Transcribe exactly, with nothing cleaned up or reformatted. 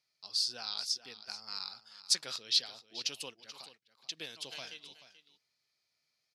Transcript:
老师啊，吃便当啊，这个核销我就做的比较快，就变成做快很多。